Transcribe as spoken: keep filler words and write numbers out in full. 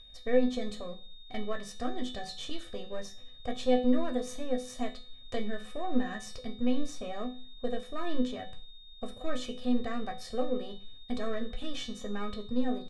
was very gentle, and what astonished us chiefly was that she had no other sails set than her foremast and mainsail with a flying jib. Of course she came down but slowly, and our impatience amounted nearly